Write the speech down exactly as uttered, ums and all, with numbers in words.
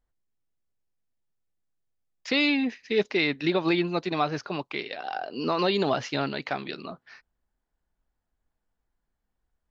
Sí, sí, es que League of Legends no tiene más, es como que ah, no, no hay innovación, no hay cambios, ¿no?